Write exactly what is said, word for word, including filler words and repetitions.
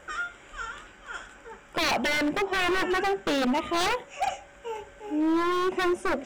เกาะเดินก็พอลูกไม่ต้องปีนนะคะนี่ความสุข